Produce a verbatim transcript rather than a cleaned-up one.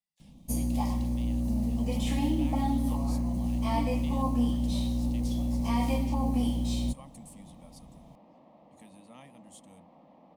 The train bound for Aditpur Beach. Aditpur Beach. So I'm confused about something. Because as I understood